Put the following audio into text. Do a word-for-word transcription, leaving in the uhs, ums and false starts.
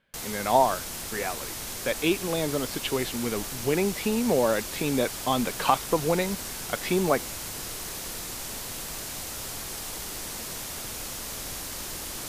And in our reality, that Ayton lands on a situation with a winning team or a team that's on the cusp of winning, a team like